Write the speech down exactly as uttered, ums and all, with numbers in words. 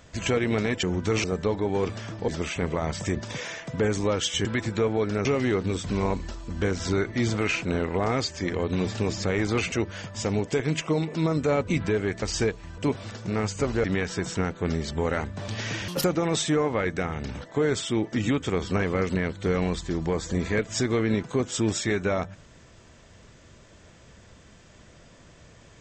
Političarima neće udržati dogovor o izvršne vlasti. Bez vlast će biti dovoljna državi, odnosno bez izvršne vlasti, odnosno sa izvršću samo u tehničkom mandatu i deveta se tu nastavlja mjesec nakon izbora. Šta donosi ovaj dan? Koje su jutros najvažnije aktualnosti u Bosni i Hercegovini kod susjeda?